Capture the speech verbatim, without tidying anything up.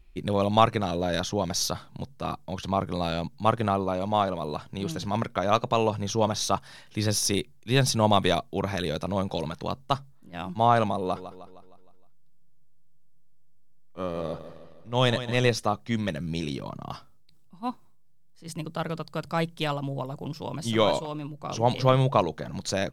ne voi olla marginaalilla Suomessa, mutta onko se marginaalilla, marginaalilla jo maailmalla, niin just mm. esimerkiksi Amerikan jalkapallo, niin Suomessa lisenssi, lisenssin omaavia urheilijoita noin kolmetuhatta. Joo. Maailmalla öö, noin neljäsataakymmentä miljoonaa. Oho. Siis niin kuin tarkoitatko, että kaikkialla muualla kuin Suomessa? Joo, vai Suomi mukaan lukien? Suomi mukaan lukien, mutta se